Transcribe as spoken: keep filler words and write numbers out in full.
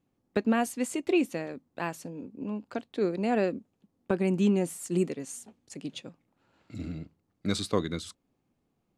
bet mes visi trise esam, nu, kartu, nėra pagrindinis lyderis, sakyčiau. Mhm. Nesustokit, nes